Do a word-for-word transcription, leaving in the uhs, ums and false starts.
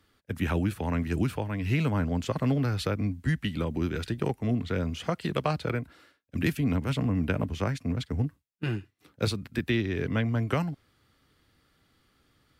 at vi har udfordringer. Vi har udfordringer hele vejen rundt. Så er der nogen, der har sat en bybil op ude ved os. Det gjorde kommunen og sagde, så kan I da bare tage den. Jamen det er fint nok. Hvad så med min datter på seksten? Hvad skal hun? Mm. Altså, det, det, man, man gør nu.